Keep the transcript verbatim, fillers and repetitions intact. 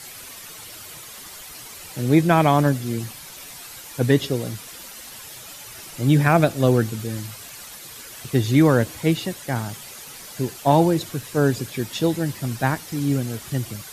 And we've not honored you habitually. And you haven't lowered the boom. Because you are a patient God who always prefers that your children come back to you in repentance